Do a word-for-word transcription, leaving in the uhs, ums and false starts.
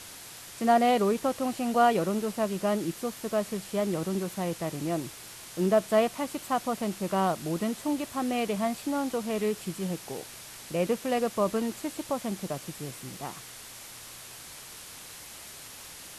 지난해 로이터 통신과 여론조사 기관 입소스가 실시한 여론조사에 따르면 응답자의 팔십사 퍼센트가 모든 총기 판매에 대한 신원조회를 지지했고 레드플래그법은 칠십 퍼센트가 지지했습니다.